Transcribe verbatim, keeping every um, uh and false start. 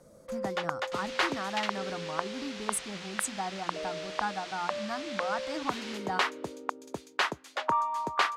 ಕಥೆಗಳನ್ನ R K Narayan ಅವರ ಮಾಲ್ಗುಡಿ ಬೇಸ್ಗೆ ಹೋಲಿಸಿದ್ದಾರೆ ಅಂತ ಗೊತ್ತಾದಾಗ ನನ್ ಮಾತೇ ಹೊರಲಿಲ್ಲ.